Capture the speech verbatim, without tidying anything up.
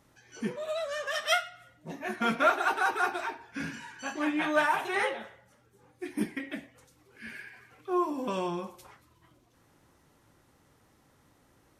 Were you laughing? Oh.